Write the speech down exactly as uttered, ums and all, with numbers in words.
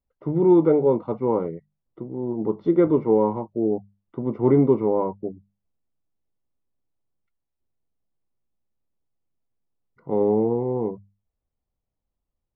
두부로 된 건 다 좋아해. 두부 뭐 찌개도 좋아하고 두부 조림도 좋아하고. 어,